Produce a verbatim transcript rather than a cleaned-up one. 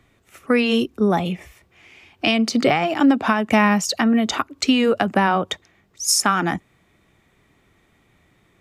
free life. And today on the podcast, I'm going to talk to you about sauna.